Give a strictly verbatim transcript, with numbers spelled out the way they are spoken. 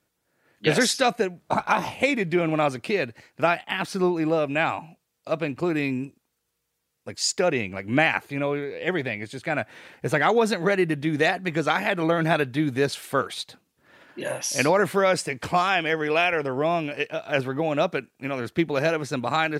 Because yes. there's stuff that I hated doing when I was a kid that I absolutely love now, up including like studying, like math, you know, everything. It's just kind of, it's like I wasn't ready to do that because I had to learn how to do this first. Yes. In order for us to climb every ladder of the rung as we're going up it, you know, there's people ahead of us and behind us.